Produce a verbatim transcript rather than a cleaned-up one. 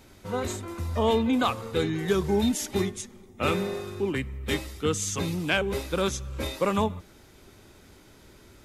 El ninot de llegums cuits, en política som neutres, però no